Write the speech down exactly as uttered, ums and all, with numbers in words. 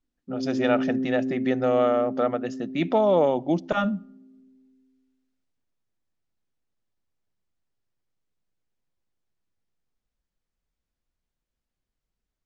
No sé si en Argentina estáis viendo programas de este tipo, ¿os gustan?